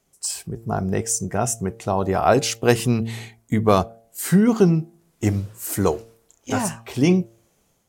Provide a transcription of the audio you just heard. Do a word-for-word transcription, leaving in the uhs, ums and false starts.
mit meinem nächsten Gast, mit Claudia Alt, sprechen über Führen im Flow. Ja. Das klingt